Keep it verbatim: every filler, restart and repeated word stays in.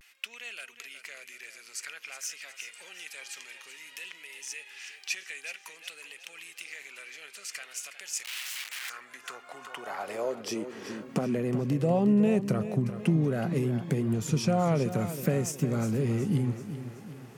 È la rubrica di Rete Toscana Classica che ogni terzo mercoledì del mese cerca di dar conto delle politiche che la regione toscana sta perseguendo in ambito culturale. Oggi parleremo di donne, tra cultura e impegno sociale, tra festival e in